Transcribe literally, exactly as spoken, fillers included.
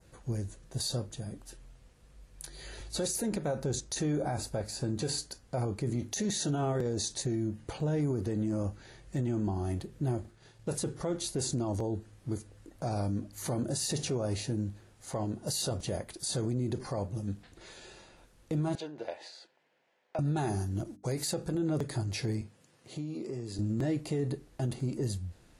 with the subject. So let's think about those two aspects, and just I'll give you two scenarios to play with in your in your mind. Now let's approach this novel with um, from a situation, from a subject. So we need a problem. Imagine this. A man wakes up in another country. He is naked and he is